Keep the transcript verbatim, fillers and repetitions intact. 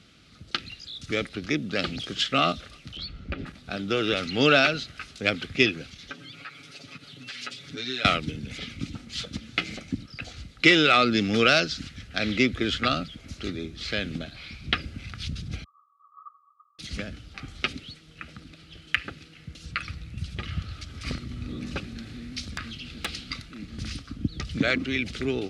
We have to give them Krishna, and those are Muras, we have to kill them. This is our business. Kill all the Muras and give Krishna to the sent man. Okay. That will prove